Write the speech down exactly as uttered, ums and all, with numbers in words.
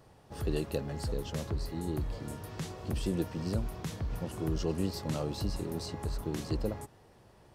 Frédéric Hamels qui est adjointe aussi et qui, qui me suivent depuis dix ans. Je pense qu'aujourd'hui, si on a réussi, c'est aussi parce qu'ils étaient là.